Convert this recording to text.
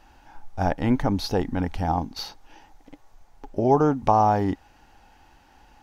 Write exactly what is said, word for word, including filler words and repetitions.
uh, income statement accounts ordered by